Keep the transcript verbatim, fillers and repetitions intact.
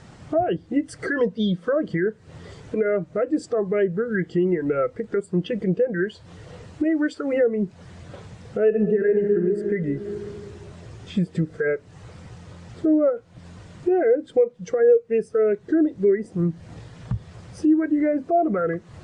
Hi, it's Kermit the Frog here, and uh, I just stopped by Burger King and uh, picked up some chicken tenders. They were so yummy. I didn't get any for Miss Piggy. She's too fat. So, uh, yeah, I just wanted to try out this uh, Kermit voice and see what you guys thought about it.